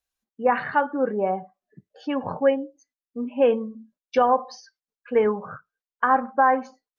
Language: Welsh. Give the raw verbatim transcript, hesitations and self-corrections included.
iachawdwriaeth, lluwchwynt, nghyn, jobs, clywch, arfbais,